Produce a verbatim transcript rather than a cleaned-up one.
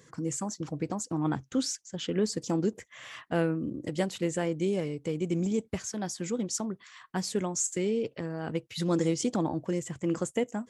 connaissance, une compétence, et on en a tous, sachez-le, ceux qui en doutent, euh, eh bien, tu les as aidés, tu as aidé des milliers de personnes à ce jour, il me semble, à se lancer euh, avec plus ou moins de réussite. On, on connaît certaines grosses têtes, hein,